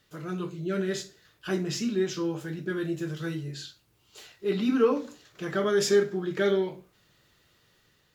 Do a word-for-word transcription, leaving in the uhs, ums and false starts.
Fernando Quiñones, Jaime Siles o Felipe Benítez Reyes. El libro, que acaba de ser publicado